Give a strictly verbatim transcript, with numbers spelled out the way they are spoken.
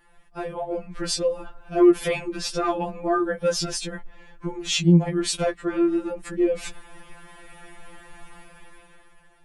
I own Priscilla. I would fain bestow on Margaret a sister, whom she might respect rather than forgive.